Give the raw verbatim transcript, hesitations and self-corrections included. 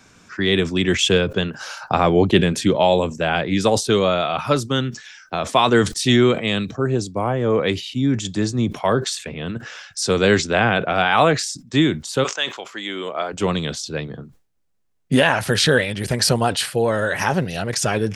creative leadership, and uh, we'll get into all of that. He's also a, a husband, a father of two, and per his bio, a huge Disney Parks fan. So there's that. Uh, Alex, dude, so thankful for you uh, joining us today, man. Yeah, for sure, Andrew. Thanks so much for having me. I'm excited